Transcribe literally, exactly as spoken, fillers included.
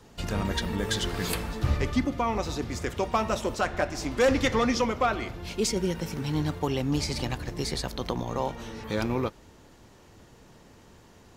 Κοίτα να με ξαμπλέξεις γρήγορα. Εκεί που πάω να σας εμπιστευτώ, πάντα στο τσάκ κάτι συμβαίνει και κλονίζομαι πάλι. Είσαι διατεθειμένη να πολεμήσεις για να κρατήσεις αυτό το μωρό? Εάν όλα